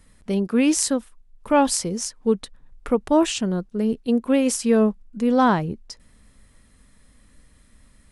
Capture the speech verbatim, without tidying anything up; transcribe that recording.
The increase of crosses would proportionately increase your delight.